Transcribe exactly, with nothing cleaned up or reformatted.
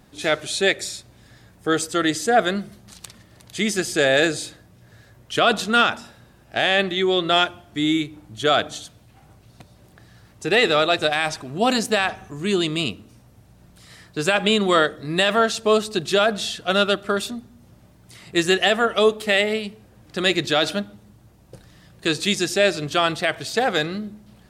Chapter six, verse thirty-seven, Jesus says, "Judge not, and you will not be judged." Today, though, I'd like to ask, what does that really mean? Does that mean we're never supposed to judge another person? Is it ever okay to make a judgment? Because Jesus says in John chapter seven